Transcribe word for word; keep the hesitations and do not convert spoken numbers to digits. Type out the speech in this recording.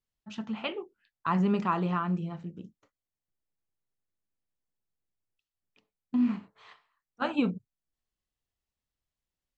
بشكل حلو، اعزمك عليها عندي هنا في البيت. طيب.